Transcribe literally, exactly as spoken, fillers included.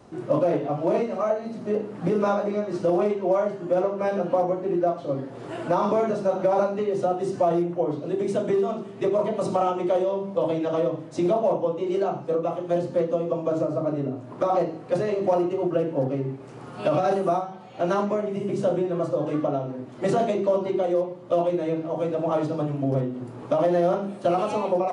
Okay, ang way ng R D Bill Mackingham is the way towards development and poverty reduction. Number does not guarantee a satisfying force. Ano ibig sabihin nun? Di porket mas marami kayo, okay na kayo. Singapore, konti nila. Pero bakit may respeto ang ibang bansa sa kanila? Bakit? Kasi yung quality of life okay. Kaya nyo ba? Ang number, hindi ibig sabihin na mas okay palagi. Minsan kahit konti kayo, okay na yun. Okay na mo, ayos naman yung buhay. Okay na yun? Salamat sa mga